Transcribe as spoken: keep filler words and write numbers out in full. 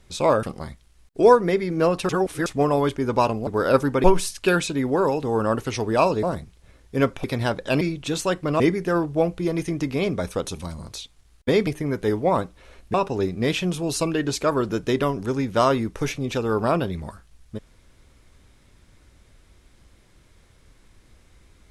are differently. Or maybe military fears won't always be the bottom line, where everybody post-scarcity world or an artificial reality line. In a they can have any, just like monopoly, maybe there won't be anything to gain by threats of violence. Maybe anything that they want. Monopoly, nations will someday discover that they don't really value pushing each other around anymore.